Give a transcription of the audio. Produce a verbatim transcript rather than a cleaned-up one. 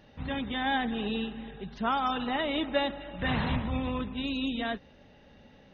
جاهی طالب بهبودی